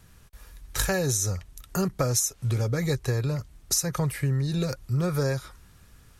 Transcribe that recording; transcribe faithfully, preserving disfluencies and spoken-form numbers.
treize impasse de la Bagatelle, cinquante-huit mille Nevers